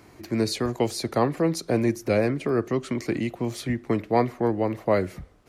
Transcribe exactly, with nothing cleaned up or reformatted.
Between a circle's circumference and its diameter approximately equals three point one four one five.